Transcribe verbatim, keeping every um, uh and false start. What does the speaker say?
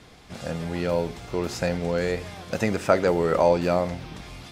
and we all go the same way. I think the fact that we're all young